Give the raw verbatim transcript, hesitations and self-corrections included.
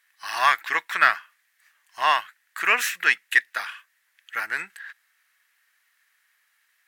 아, 그렇구나. 아, 그럴 수도 있겠다. 라는